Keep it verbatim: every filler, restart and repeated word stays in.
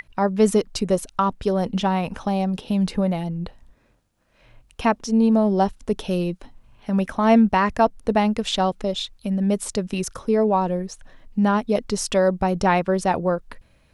our visit to this opulent giant clam came to an end. Captain Nemo left the cave, and we climbed back up the bank of shellfish in the midst of these clear waters, not yet disturbed by divers at work.